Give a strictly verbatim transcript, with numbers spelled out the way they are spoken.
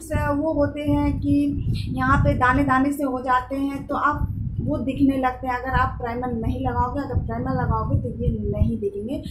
वो होते हैं कि यहाँ पे दाने दाने से हो जाते हैं, तो आप वो दिखने लगते हैं। अगर आप प्राइमर नहीं लगाओगे, अगर प्राइमर लगाओगे तो ये नहीं दिखेंगे।